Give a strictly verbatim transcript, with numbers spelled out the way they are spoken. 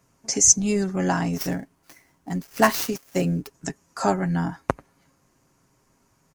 His new revolver and flashy thing, the Coroner.